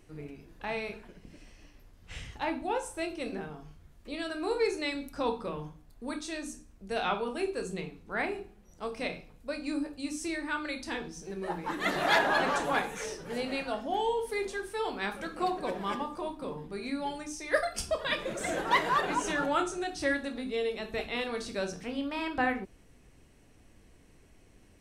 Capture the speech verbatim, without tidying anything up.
I, I was thinking though, you know, the movie's named Coco, which is the abuelita's name, right? Okay, but you you see her how many times in the movie? Like twice. And they named the whole feature film after Coco, Mama Coco, but you only see her twice. You see her once in the chair at the beginning, at the end when she goes, remember.